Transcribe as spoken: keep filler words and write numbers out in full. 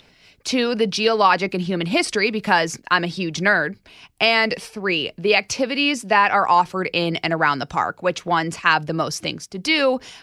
Two, the geologic and human history, because I'm a huge nerd. And three, the activities that are offered in and around the park, which ones have the most things to do.